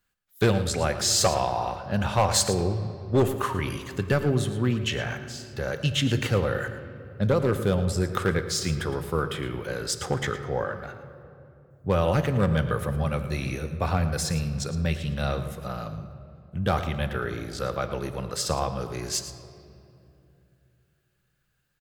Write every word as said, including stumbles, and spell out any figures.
Films like Saw and Hostel, Wolf Creek, The Devil's Rejects, uh, Ichi the Killer, and other films that critics seem to refer to as torture porn. Well, I can remember from one of the behind-the-scenes making of um, documentaries of, I believe, one of the Saw movies,